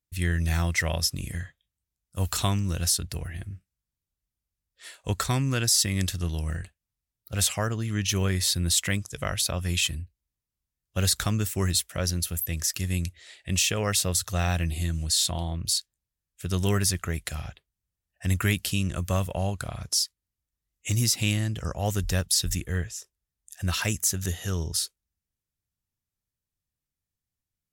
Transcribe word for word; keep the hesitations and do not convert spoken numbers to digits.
Savior now draws near. O come, let us adore him. O come, let us sing unto the Lord. Let us heartily rejoice in the strength of our salvation. Let us come before his presence with thanksgiving and show ourselves glad in him with psalms. For the Lord is a great God and a great King above all gods. In his hand are all the depths of the earth and the heights of the hills.